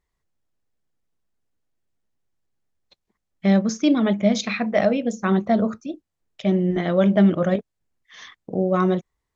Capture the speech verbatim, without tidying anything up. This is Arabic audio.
آه، بصي ما عملتهاش لحد قوي، بس عملتها لاختي. كان آه، والده من قريب وعملت.